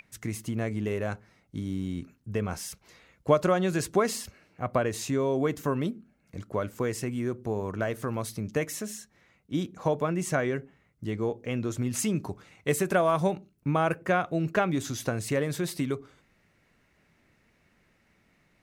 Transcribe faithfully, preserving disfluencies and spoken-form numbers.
Christina Aguilera y demás. Cuatro años después apareció Wait For Me, el cual fue seguido por Live from Austin, Texas, y Hope and Desire llegó en dos mil cinco. Este trabajo marca un cambio sustancial en su estilo,